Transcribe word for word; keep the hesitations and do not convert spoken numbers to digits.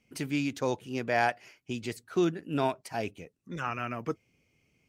interview you're talking about, he just could not take it. No, no, no. But